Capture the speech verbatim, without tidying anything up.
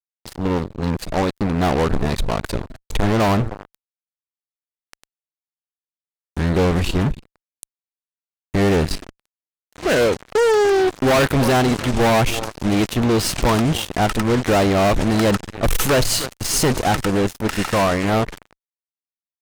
little thing always seems to not work on the Xbox. So turn it on. And go over here. Here it is. Water comes down, you get you washed, and you get your little sponge afterward, dry you off, and then you had a fresh scent after this with your car, you know?